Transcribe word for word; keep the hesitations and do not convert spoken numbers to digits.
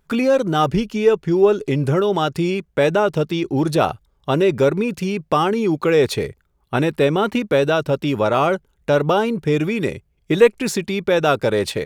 Nuclear નાભીકીય fuel ઇંધણોમાંથી, પેદા થતી ઊર્જા, અને ગરમીથી પાણી ઉકળે છે, અને તેમાંથી પેદા થતી વરાળ, ટર્બાઈન ફેરવીને, ઇલેક્ટ્રિસીટી પેદા કરે છે.